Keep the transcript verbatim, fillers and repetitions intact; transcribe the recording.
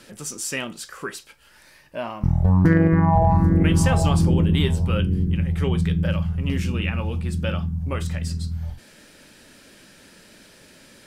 It doesn't sound as crisp. Um, I mean, it sounds nice for what it is, but, you know, it could always get better. And usually analog is better, most cases.